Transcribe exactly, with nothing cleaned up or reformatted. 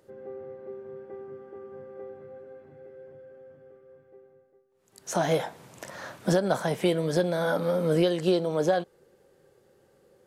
صحيح، ما زلنا خايفين وما زلنا متقلقين وما زال